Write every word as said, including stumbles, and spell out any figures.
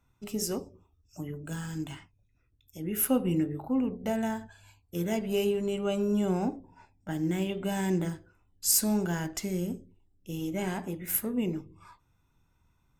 kizo mu Uganda. Ebifo bino bikulu ddala era byeyunirwa nnyo bannayuganda so ng'ate era ebifo bino